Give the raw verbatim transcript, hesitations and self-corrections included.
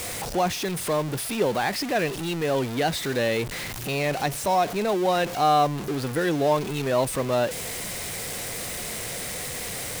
question from the field. I actually got an email yesterday, and I thought, you know what, um, it was a very long email from a